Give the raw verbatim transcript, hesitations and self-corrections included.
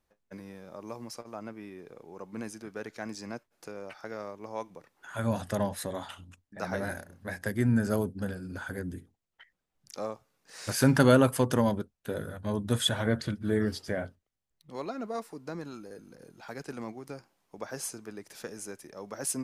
يعني اللهم صل على النبي وربنا يزيد ويبارك، يعني زينات آه، حاجة الله أكبر. حاجة محترمة بصراحة. ده يعني حقيقي. مح- محتاجين نزود من الحاجات دي. اه. بس انت بقالك فترة ما بت ما بتضيفش حاجات في البلاي ليست يعني. والله أنا بقف قدام ال- ال- الحاجات اللي موجودة، وبحس بالاكتفاء الذاتي، أو بحس